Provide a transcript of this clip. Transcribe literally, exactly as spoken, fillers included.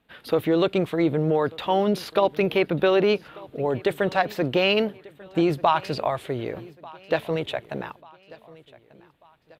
So if you're looking for even more tone sculpting capability or different types of gain, these boxes are for you. Definitely check them out.